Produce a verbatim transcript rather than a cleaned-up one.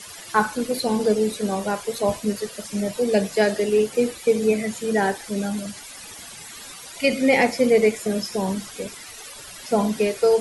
आपको वो सॉन्ग ज़रूर सुना होगा, आपको सॉफ्ट म्यूज़िक पसंद है तो लग जा गले कि फिर ये हँसी रात हो ना हो। कितने अच्छे लिरिक्स हैं उस सॉन्ग्स के सॉन्ग के तो